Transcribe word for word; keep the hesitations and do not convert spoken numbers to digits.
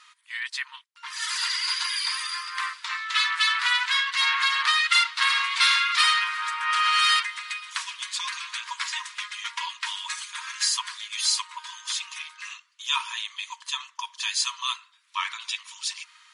节目。歡迎收聽美國之音粵語廣播，而家係十二月十六號星期五，又係美國之音國際新聞，拜登政府先。